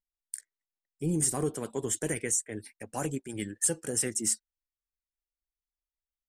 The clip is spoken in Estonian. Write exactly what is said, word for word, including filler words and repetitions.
Inimesed arutavad kodus pere keskel ja pargipingil sõprade seltsis.